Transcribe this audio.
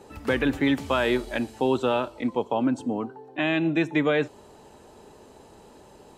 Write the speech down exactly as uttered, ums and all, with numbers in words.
Battlefield five and Forza in performance mode, and this device